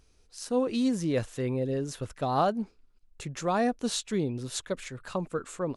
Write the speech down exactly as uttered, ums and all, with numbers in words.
So easy a thing it is with God to dry up the streams of Scripture comfort from